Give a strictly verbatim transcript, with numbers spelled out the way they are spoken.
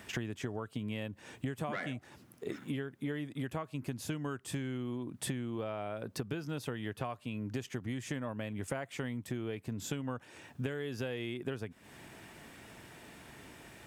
industry that you're working in. You're talking, right. you're you're you're talking consumer to to uh, to business, or you're talking distribution or manufacturing to a consumer. There is a there's a